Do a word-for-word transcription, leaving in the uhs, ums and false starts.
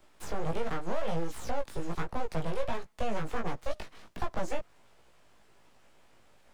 Sur le Libre à vous, l'émission qui vous raconte les libertés informatiques proposées